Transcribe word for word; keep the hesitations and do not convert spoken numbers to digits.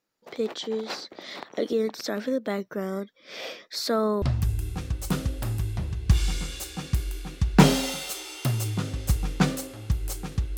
pictures. Again, sorry for the background. So